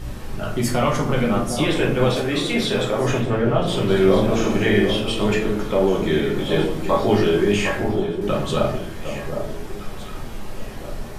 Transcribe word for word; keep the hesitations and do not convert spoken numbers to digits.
И с хорошим провинацией. Если для вас инвестиция, с хорошим провинацией, да и вам нужно влиять строчка в каталоге, где похожая вещь там за.